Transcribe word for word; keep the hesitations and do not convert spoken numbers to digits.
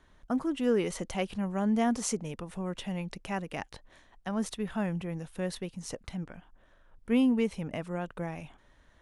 Uncle Julius had taken a run down to Sydney before returning to Kattegat, and was to be home during the first week in September, bringing with him Everard Grey.